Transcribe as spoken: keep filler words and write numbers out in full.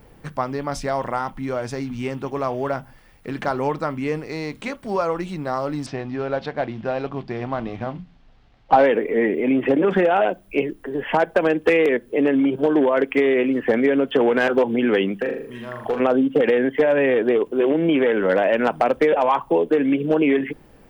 expande demasiado rápido, a veces hay viento, colabora, el calor también. Eh, ¿Qué pudo haber originado el incendio de la Chacarita de lo que ustedes manejan? A ver, eh, el incendio se da exactamente en el mismo lugar que el incendio de Nochebuena del dos mil veinte, Mirá. con la diferencia de, de, de un nivel, ¿verdad? En la parte de abajo del mismo nivel